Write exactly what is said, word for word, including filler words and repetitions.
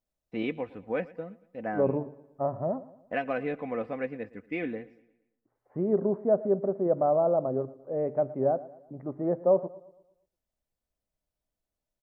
Sí, por supuesto. Los Eran, ru- Ajá. eran conocidos como los hombres indestructibles. Sí, Rusia siempre se llamaba la mayor eh, cantidad, inclusive Estados